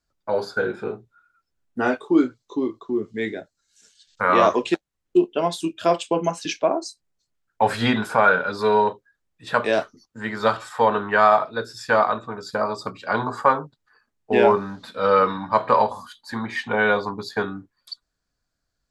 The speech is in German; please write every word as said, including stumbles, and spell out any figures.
aushelfe. Na, cool, cool, cool, mega. Ja, ja okay. Du, dann machst du Kraftsport, machst dir Spaß? Auf jeden Fall. Also ich habe, ja. wie gesagt, vor einem Jahr, letztes Jahr, Anfang des Jahres habe ich angefangen ja. und ähm, habe da auch ziemlich schnell da so ein bisschen